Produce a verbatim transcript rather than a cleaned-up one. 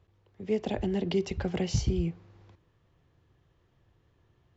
ветроэнергетика в россии